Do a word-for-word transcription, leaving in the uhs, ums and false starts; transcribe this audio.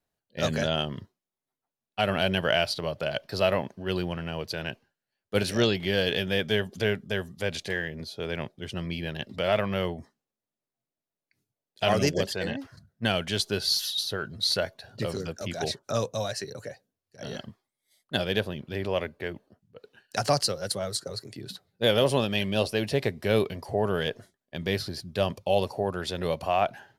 And okay. um, I don't. I never asked about that because I don't really want to know what's in it. But it's yeah. really good, and they they're they're they're vegetarians, so they don't. There's no meat in it. But I don't know. I don't Are know they what's in it. No, just this certain sect of the oh, people. Gotcha. Oh, oh, I see. Okay. Gotcha. Um, no, they definitely they eat a lot of goat. But I thought so. That's why I was I was confused. Yeah, that was one of the main meals. They would take a goat and quarter it, and basically dump all the quarters into a pot